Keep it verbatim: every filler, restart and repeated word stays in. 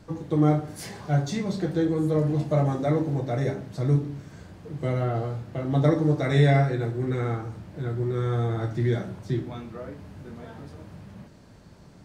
Tomar archivos que tengo en Dropbox para mandarlo como tarea, salud, para, para mandarlo como tarea en alguna, en alguna actividad. Sí. OneDrive.